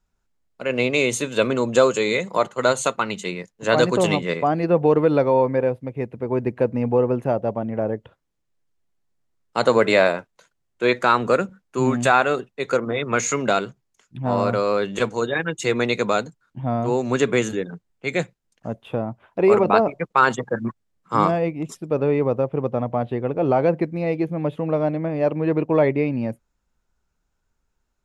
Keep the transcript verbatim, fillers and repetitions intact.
अरे नहीं नहीं, सिर्फ जमीन उपजाऊ चाहिए और थोड़ा सा पानी चाहिए, ज्यादा पानी तो, कुछ हाँ, नहीं चाहिए। पानी तो बोरवेल लगा हुआ है मेरे उसमें खेत पे, कोई दिक्कत नहीं है, बोरवेल से आता है पानी डायरेक्ट। हाँ तो बढ़िया है। तो एक काम कर, तू हम्म। चार एकड़ में मशरूम डाल। और हाँ। अ, जब हो जाए ना छह महीने के बाद, हाँ। तो मुझे भेज देना, ठीक है। अच्छा। अरे ये और बता, बाकी के पांच एकड़ में। मैं हाँ। एक एक से बता, ये बता फिर बताना, पाँच एकड़ का लागत कितनी आएगी इसमें मशरूम लगाने में यार, मुझे बिल्कुल आइडिया ही नहीं है।